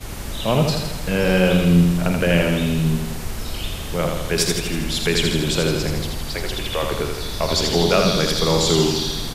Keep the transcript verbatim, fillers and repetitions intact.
on it. Um, and then, well, basically a few spacers either side of the Singers Beach bar, because obviously hold that in place, but also